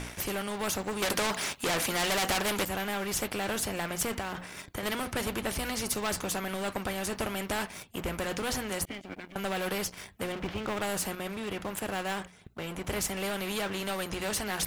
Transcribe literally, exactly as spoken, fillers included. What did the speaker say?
cielo nuboso cubierto y al final de la tarde empezarán a abrirse claros en la meseta. Tendremos precipitaciones y chubascos a menudo acompañados de tormenta y temperaturas en descenso, alcanzando valores de veinticinco grados en Bembibre y Ponferrada, veintitrés en León y Villablino, veintidós en Asturias.